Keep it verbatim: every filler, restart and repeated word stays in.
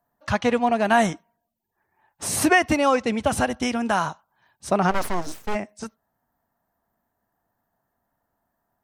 欠けるものがない。すべてにおいて満たされているんだ。その話をしてずっと